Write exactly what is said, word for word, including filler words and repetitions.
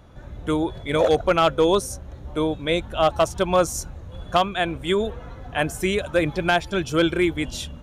to, you know, open our doors to make our customers come and view and see the international jewelry which